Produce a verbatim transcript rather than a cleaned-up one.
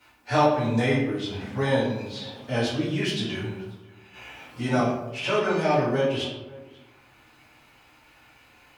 helping neighbors and friends as we used to do. You know, show them how to register